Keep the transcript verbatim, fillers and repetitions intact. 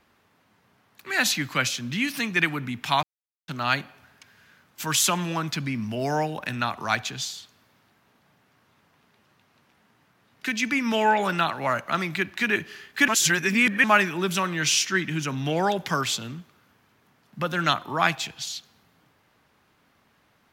Let me ask you a question. Do you think that it would be possible tonight for someone to be moral and not righteous? Could you be moral and not right? I mean, could could it could there be somebody that lives on your street who's a moral person, but they're not righteous?